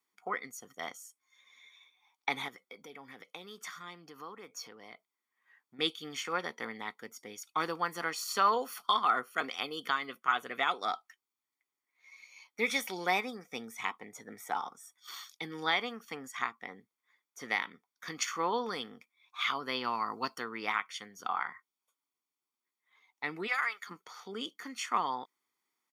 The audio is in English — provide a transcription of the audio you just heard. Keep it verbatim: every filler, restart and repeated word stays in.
importance of this and have they don't have any time devoted to it, making sure that they're in that good space, are the ones that are so far from any kind of positive outlook. They're just letting things happen to themselves and letting things happen to them, controlling how they are, what their reactions are. And we are in complete control